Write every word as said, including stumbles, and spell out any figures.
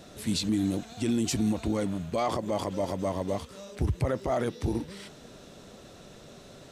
fii si Médina jël nañ suñu matuwaay bu baax a baax a baax a baax a baax pour préparer pour